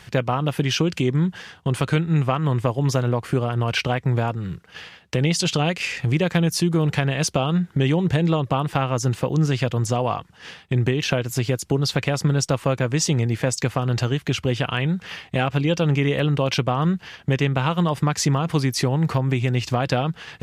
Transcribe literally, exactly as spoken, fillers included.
der Bahn dafür die Schuld geben und verkünden, wann und warum seine Lokführer erneut streiken werden. Der nächste Streik, wieder keine Züge und keine S-Bahn. Millionen Pendler und Bahnfahrer sind verunsichert und sauer. In Bild schaltet sich jetzt Bundesverkehrsminister Volker Wissing in die festgefahrenen Tarifgespräche ein. Er appelliert an G D L und Deutsche Bahn, mit dem Beharren auf Maximalpositionen kommen wir hier nicht weiter.